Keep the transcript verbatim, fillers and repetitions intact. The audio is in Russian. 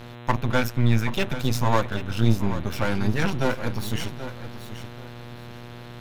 В португальском языке такие слова, как жизнь, душа и надежда, это существует.